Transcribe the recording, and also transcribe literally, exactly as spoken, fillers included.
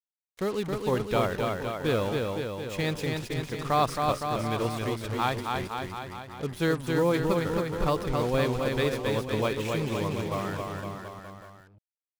Shortly before dark, Bill, chancing to take a crosscut from Middle Street to High Street, observed Roy Hooker pelting away with a baseball at the white shingle on the barn.